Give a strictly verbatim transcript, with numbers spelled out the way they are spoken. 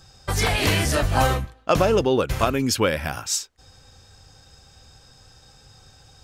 Tears of Hope. Available at Bunnings Warehouse.